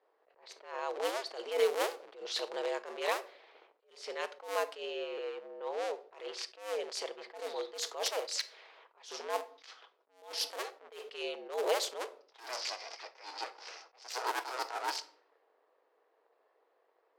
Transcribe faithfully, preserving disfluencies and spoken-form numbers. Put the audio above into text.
Aquesta web, hasta el dia d'avui, jo no sé si alguna vegada canviarà, el Senat com a que no pareix que ens servisca de moltes coses. Això és una mostra de que no ho és, no?